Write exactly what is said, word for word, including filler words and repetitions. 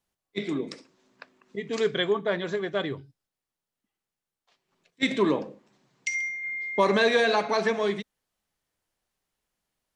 Título. Título y pregunta, señor secretario. Título. Por medio de la cual se modifica